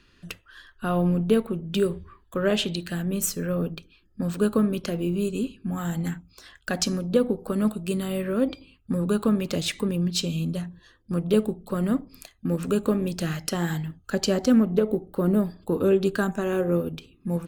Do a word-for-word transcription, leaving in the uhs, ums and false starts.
Awo mudde ku ddyo ku Rashid Khamis Road muvugeko mita bibiri mu ana. Kati mudde ku kkono ku Ginale Road muvugeko mita kikumi mu kyenda. Mudde ku kkono muvugeko mita ataano. Kati ate mudde ku kkono ku Old Kampala Road